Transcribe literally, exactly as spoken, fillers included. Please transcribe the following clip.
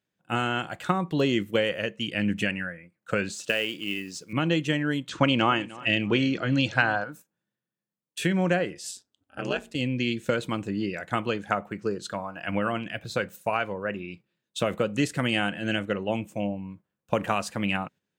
Uh, I can't believe we're at the end of January because today is Monday, January twenty-ninth, and we only have two more days left in the first month of the year. I can't believe how quickly it's gone, and we're on episode five already. So I've got this coming out, and then I've got a long form podcast coming out